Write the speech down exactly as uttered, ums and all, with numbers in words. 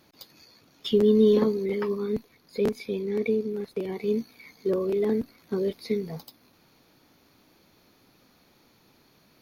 Tximinia bulegoan zein senaremaztearen logelan agertzen da.